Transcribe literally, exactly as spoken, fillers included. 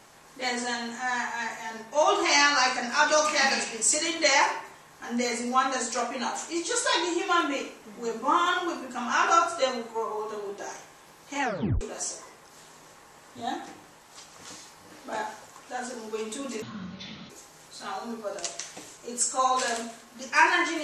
There's an, uh, an old hair, like an adult hair that's been sitting there, and there's one that's dropping out. It's just like the human being. We're born, we become adults, then we grow older, we die. Hair will do that cycle. Yeah? But that's going too deep. So I won't bother. It's called um, the anagen.